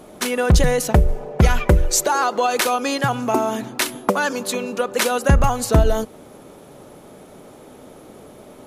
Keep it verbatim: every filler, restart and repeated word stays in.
Me no chaser, yeah. Star boy call me number one. When me tune drop, the girls they bounce along.